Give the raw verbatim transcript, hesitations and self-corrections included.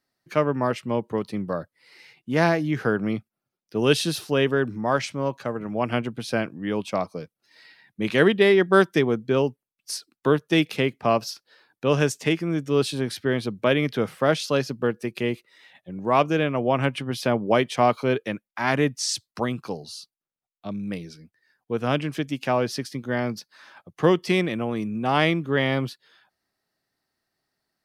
covered marshmallow protein bar. Yeah, you heard me. Delicious flavored marshmallow covered in one hundred percent real chocolate. Make every day your birthday with Bill's birthday cake puffs. Bill has taken the delicious experience of biting into a fresh slice of birthday cake and robbed it in a one hundred percent white chocolate and added sprinkles. Amazing. With one hundred fifty calories, sixteen grams of protein, and only nine grams